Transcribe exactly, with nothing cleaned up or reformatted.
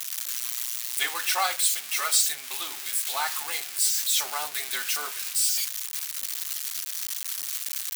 They were tribesmen dressed in blue with black rings surrounding their turbans.